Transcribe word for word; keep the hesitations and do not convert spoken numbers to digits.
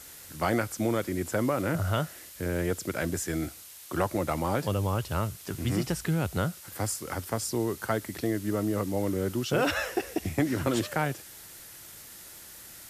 Weihnachtsmonat, den Dezember, ne? Aha. Äh, jetzt mit ein bisschen Glocken untermalt. Untermalt, ja. Wie mhm. sich das gehört, ne? Hat fast, hat fast so kalt geklingelt wie bei mir heute Morgen in der Dusche. Die waren nämlich kalt.